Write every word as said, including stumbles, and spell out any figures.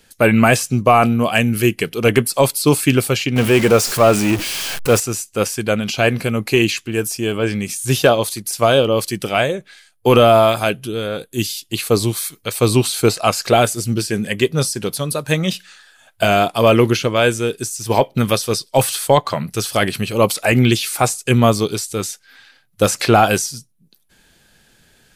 bei den meisten Bahnen nur einen Weg gibt? Oder gibt es oft so viele verschiedene Wege, dass quasi, dass es, dass sie dann entscheiden können, okay, ich spiele jetzt hier, weiß ich nicht, sicher auf die zwei oder auf die drei? Oder halt, äh, ich ich versuch, versuch's fürs Ass. Klar, es ist ein bisschen ergebnis-situationsabhängig, äh, aber logischerweise ist es überhaupt nicht was, was oft vorkommt. Das frage ich mich. Oder ob es eigentlich fast immer so ist, dass das klar ist.